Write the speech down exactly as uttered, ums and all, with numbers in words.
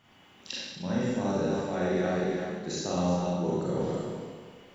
My father fired the staff worker.